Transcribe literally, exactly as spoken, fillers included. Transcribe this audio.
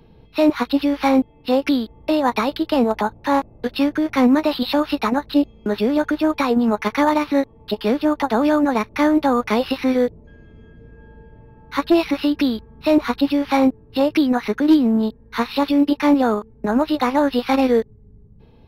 せんはちじゅうさん、ジェーピー、A は大気圏を突破、宇宙空間まで飛翔した後、無重力状態にもかかわらず、地球上と同様の落下運動を開始する。はちエスシーピー、せんはちじゅうさん、ジェーピー のスクリーンに、発射準備完了、の文字が表示される。